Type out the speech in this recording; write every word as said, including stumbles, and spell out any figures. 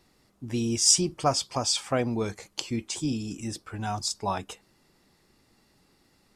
The C plus plus framework Qt is pronounced like